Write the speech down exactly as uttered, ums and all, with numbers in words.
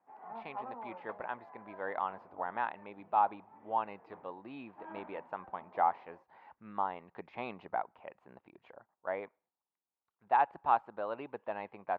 change in the future, but I'm just going to be very honest with where I'm at. And maybe Bobby wanted to believe that maybe at some point Josh's mind could change about kids in the future, right? That's a possibility, but then I think that's